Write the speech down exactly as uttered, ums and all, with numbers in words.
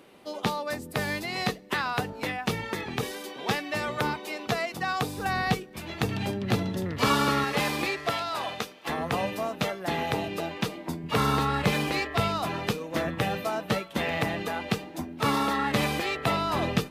Always turn it out, yeah. When they're rocking, they don't play. Party people all over the land. Party people do whatever they can. Party people